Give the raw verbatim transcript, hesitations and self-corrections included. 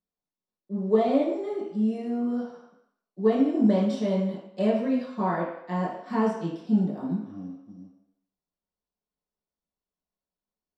When you when you mention every heart uh, has a kingdom, Mhm, mhm.